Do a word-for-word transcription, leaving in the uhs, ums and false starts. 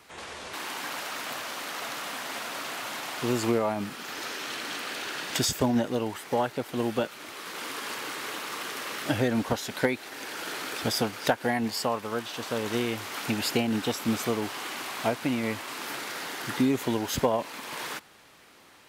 So this is where I am. Just filmed that little spiker for a little bit. I heard him cross the creek, so I sort of duck around the side of the ridge just over there. He was standing just in this little open area. A beautiful little spot.